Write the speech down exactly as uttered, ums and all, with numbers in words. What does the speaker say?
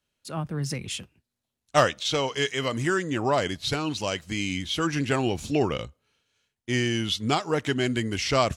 authorization. All right. So if I'm hearing you right, it sounds like the Surgeon General of Florida is not recommending the shot